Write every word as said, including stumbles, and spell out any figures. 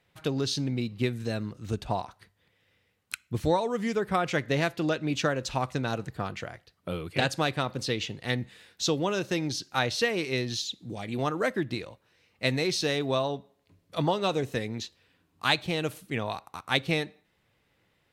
have to listen to me give them the talk. Before I'll review their contract, they have to let me try to talk them out of the contract. Oh, okay. That's my compensation. And so one of the things I say is, why do you want a record deal? And they say, well, among other things, I can't, you know, I can't